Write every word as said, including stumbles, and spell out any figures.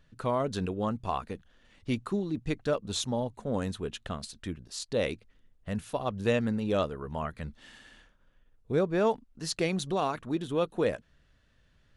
cards into one pocket, he coolly picked up the small coins which constituted the stake and fobbed them in the other, remarking, "Well, Bill, this game's blocked. We'd as well quit."